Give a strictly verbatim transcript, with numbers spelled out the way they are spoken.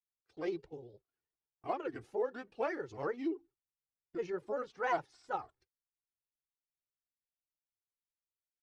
Claypool. I'm going to get four good players, aren't you? Because your first draft sucked.